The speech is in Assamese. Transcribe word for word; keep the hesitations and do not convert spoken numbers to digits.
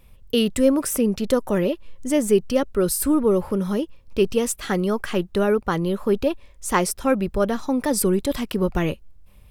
এইটোৱে মোক চিন্তিত কৰে যে যেতিয়া প্ৰচুৰ বৰষুণ হয় তেতিয়া স্থানীয় খাদ্য আৰু পানীৰ সৈতে স্বাস্থ্যৰ বিপদাশংকা জড়িত থাকিব পাৰে।